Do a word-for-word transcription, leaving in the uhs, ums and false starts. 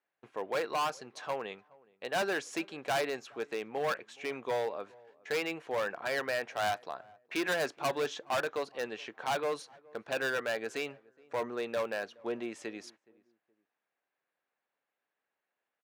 for weight loss and toning, and others seeking guidance with a more extreme goal of training for an Ironman triathlon. Peter has published articles in the Chicago's Competitor magazine, formerly known as Windy City